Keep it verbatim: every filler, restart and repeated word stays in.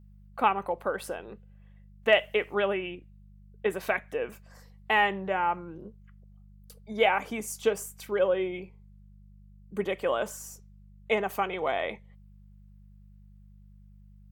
comical person that it really is effective. And um, yeah, he's just really ridiculous in a funny way.